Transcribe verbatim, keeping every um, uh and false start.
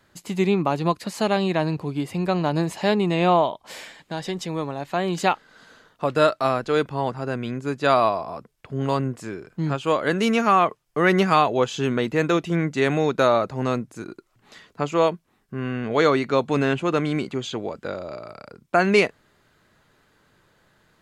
엔시티드림 마지막 첫사랑이라는 곡이 생각나는 사연이네요. 那先请为我们来翻译一下。好的，呃，这位朋友他的名字叫童伦子，他说：“人弟你好，瑞你好，我是每天都听节目的童伦子。”他说：“嗯，我有一个不能说的秘密，就是我的单恋。”